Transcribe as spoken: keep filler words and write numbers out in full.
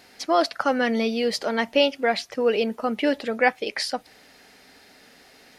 It is most commonly used on a paintbrush tool in computer graphics software.